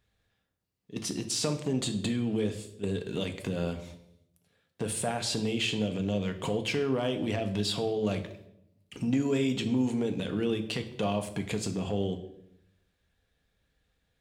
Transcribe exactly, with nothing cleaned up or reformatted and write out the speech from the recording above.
It's it's something to do with the like the the fascination of another culture, right? We have this whole like new age movement that really kicked off because of the whole